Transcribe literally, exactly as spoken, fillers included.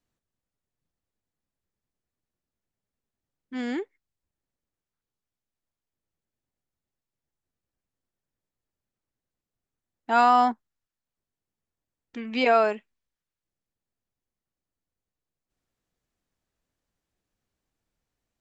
امم. اه. في ار.